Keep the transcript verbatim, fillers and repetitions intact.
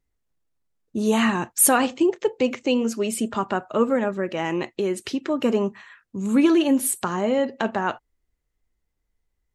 Yeah. So I think the big things we see pop up over and over again is people getting really inspired about